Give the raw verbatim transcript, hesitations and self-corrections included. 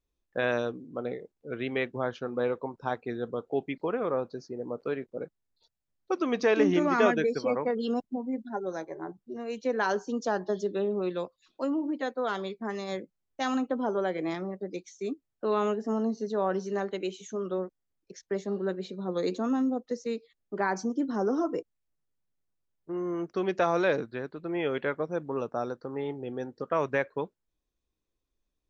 আহ, মানে remake version বা এরকম থাকে যে বা কপি করে ওরা হচ্ছে সিনেমা তৈরি করে। তো তুমি চাইলে কিন্তু হিন্দিটাও আমার দেখতে বেশি পারো। একটা রিমেক মুভি ভালো লাগে না। এই যে লাল সিং চাড্ডা যে বের হইলো, ওই মুভিটা তো আমির খানের তেমন একটা ভালো লাগে না, আমি ওটা দেখছি। তো আমার কাছে মনে হচ্ছে যে অরিজিনালটা বেশি সুন্দর, এক্সপ্রেশন গুলো বেশি ভালো, এই জন্য আমি ভাবতেছি গাজনি কি ভালো হবে। উম তুমি তাহলে, যেহেতু তুমি ওইটার কথাই বললা, তাহলে তুমি মেমেন্টোটাও দেখো।